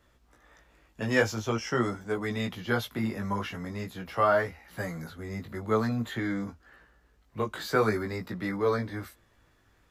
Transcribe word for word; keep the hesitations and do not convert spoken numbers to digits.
And yes, it's so true that we need to just be in motion. We need to try things. We need to be willing to look silly. We need to be willing to